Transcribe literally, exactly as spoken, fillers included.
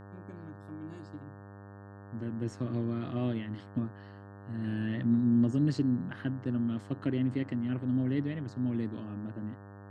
ممكن ما تخمنهاش يعني. ب- بس هو هو اه يعني هو آه ما اظنش ان حد لما فكر يعني فيها كان يعرف ان هم ولاده يعني، بس هم ولاده اه عامة يعني.